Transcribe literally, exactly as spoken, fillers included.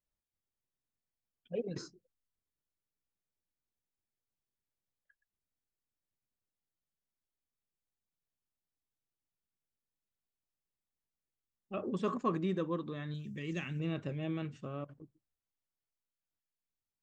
ايوه بس آه، وثقافة جديدة برضو يعني بعيدة عننا تماما ف